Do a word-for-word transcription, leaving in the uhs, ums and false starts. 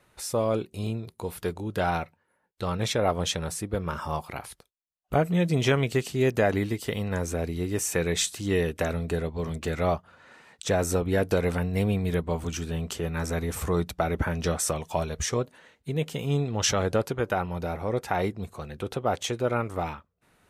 سال این گفتگو در دانش روانشناسی به محاق رفت. بعد میاد اینجا میگه که یه دلیلی که این نظریه سرشتی درونگرا برونگرا جذابیت داره و نمیمیره با وجود اینکه نظریه فروید برای پنجاه سال غالب شد، اینه که این مشاهدات پدر مادرها رو تایید میکنه. دو تا بچه دارن و